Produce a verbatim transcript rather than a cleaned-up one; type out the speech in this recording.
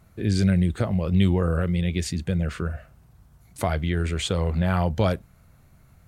is in a new, well, newer. I mean, I guess he's been there for five years or so now, but